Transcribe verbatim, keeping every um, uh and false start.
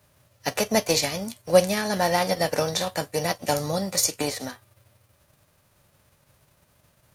Aquest mateix any guanyà la medalla de bronze al Campionat del món de ciclisme.